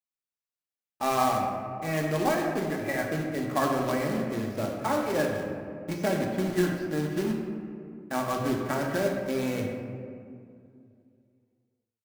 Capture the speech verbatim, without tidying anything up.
Uh, and the last thing that happened in Cardinal Land is uh, Tommy Edman, he signed a two-year extension uh, onto his contract, and